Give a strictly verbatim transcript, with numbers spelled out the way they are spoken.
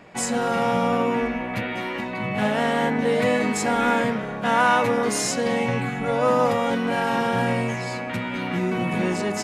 And in time I will synchronize. You visit